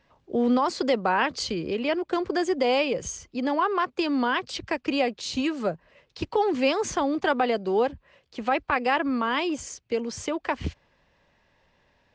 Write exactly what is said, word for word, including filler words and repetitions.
O nosso debate, ele é no campo das ideias, e não há matemática criativa que convença um trabalhador que vai pagar mais pelo seu café